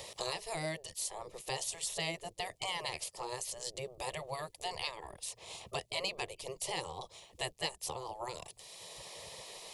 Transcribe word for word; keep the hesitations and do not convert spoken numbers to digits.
I've heard that some professors say that their annex classes do better work than ours, but anybody can tell that that's all right.